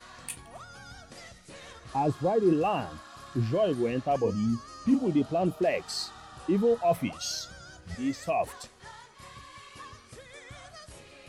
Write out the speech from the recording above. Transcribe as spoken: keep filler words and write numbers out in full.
As Friday land, joy go enter body, people dey plan flex, even office dey soft.